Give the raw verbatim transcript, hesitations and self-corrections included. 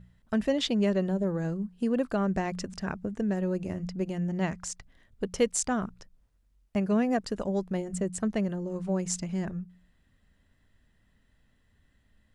On finishing yet another row, he would have gone back to the top of the meadow again to begin the next, but Tit stopped, and going up to the old man said something in a low voice to him.